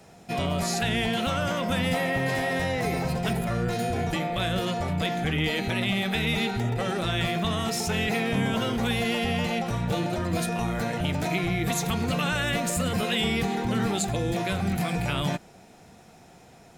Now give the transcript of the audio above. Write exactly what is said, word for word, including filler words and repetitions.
I'll sail away and fare thee well, my pretty, pretty maid, for I must sail away. Well, there was Barney Peeves from the banks of the Lee, there was Hogan from County